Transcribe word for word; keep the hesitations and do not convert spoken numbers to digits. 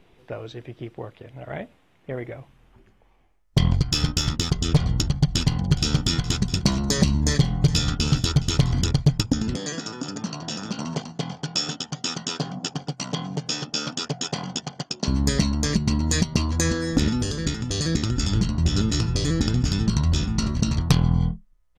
those if you keep working. All right, here we go.